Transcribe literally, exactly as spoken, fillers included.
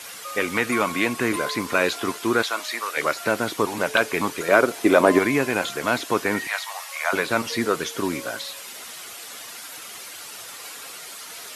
El medio ambiente y las infraestructuras han sido devastadas por un ataque nuclear, y la mayoría de las demás potencias mundiales han sido destruidas.